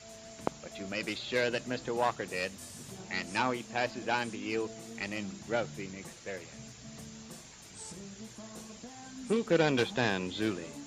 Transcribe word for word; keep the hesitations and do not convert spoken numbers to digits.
But you may be sure that Mister Walker did, and now he passes on to you an engrossing experience. Who could understand Zuli?